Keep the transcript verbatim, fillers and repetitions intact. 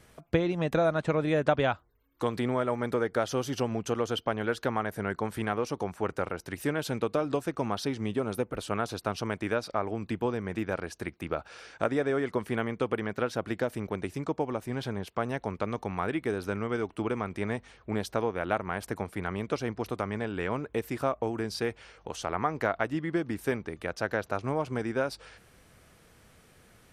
Perimetrada, Nacho Rodríguez de Tapia. Continúa el aumento de casos y son muchos los españoles que amanecen hoy confinados o con fuertes restricciones. En total, doce coma seis millones de personas están sometidas a algún tipo de medida restrictiva. A día de hoy, el confinamiento perimetral se aplica a cincuenta y cinco poblaciones en España, contando con Madrid, que desde el nueve de octubre mantiene un estado de alarma. Este confinamiento se ha impuesto también en León, Écija, Ourense o Salamanca. Allí vive Vicente, que achaca estas nuevas medidas